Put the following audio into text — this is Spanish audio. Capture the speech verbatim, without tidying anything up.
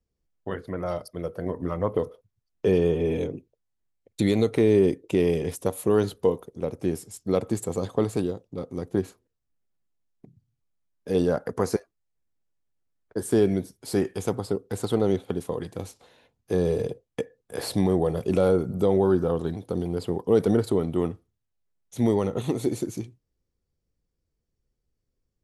Pues me la, me la tengo, me la anoto. Eh, Estoy viendo que, que está Florence Pugh, la artista, la artista, ¿sabes cuál es ella? La, la actriz. Ella, eh, pues eh, sí, n- sí, esa, puede ser- esa es una de mis pelis favoritas. Eh, eh, es muy buena. Y la de Don't Worry, Darling también es muy buena. Y también estuvo en Dune. Es muy buena. Sí, sí, sí.